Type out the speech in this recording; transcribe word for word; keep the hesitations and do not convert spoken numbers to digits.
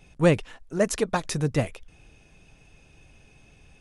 Weg, let's get back to the deck.